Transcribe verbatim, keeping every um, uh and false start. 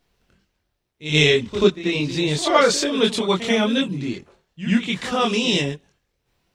and put things in, sort of similar to what Cam Newton did. You can come in